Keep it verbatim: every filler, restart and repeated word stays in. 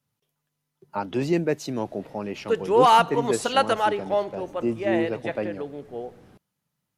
Un deuxième bâtiment comprend les chambres d'hospitalisation ainsi qu'un espace dédié aux accompagnants.